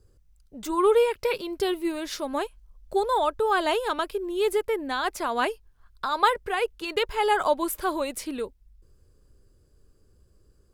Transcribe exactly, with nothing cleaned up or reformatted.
জরুরি একটা ইন্টারভিউয়ের সময় কোনও অটোওয়ালাই আমাকে নিয়ে যেতে না চাওয়ায় আমার প্রায় কেঁদে ফেলার অবস্থা হয়েছিল।